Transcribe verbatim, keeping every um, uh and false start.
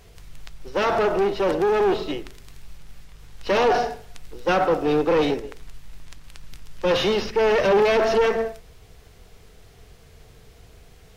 Западный час Белоруссии, час Западной Украины. Фашистская авиация